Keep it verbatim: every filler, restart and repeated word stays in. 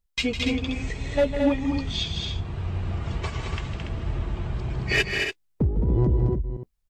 Chicken sandwich.